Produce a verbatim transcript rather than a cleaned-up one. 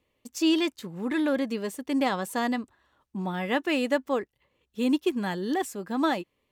കൊച്ചിയിലെ ചൂടുള്ള ഒരു ദിവസത്തിൻറെ അവസാനം മഴ പെയ്തപ്പോൾ എനിക്ക് നല്ല സുഖമായി.